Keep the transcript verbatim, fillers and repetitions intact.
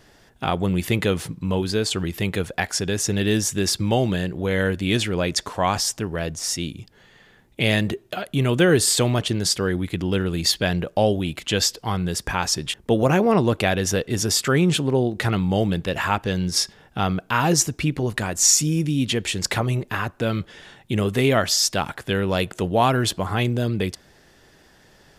uh, when we think of Moses or we think of Exodus, and it is this moment where the Israelites cross the Red Sea. And, uh, you know, there is so much in this story we could literally spend all week just on this passage. But what I want to look at is a, is a strange little kind of moment that happens um, as the people of God see the Egyptians coming at them. You know, they are stuck. They're like the waters behind them. They